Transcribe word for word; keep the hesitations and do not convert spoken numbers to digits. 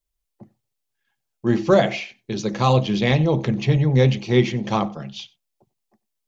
Refresh is the college's annual continuing education conference.